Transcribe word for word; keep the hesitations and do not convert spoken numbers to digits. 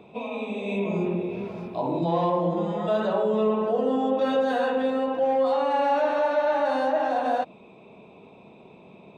اللهم نور قلوبنا بالقرآن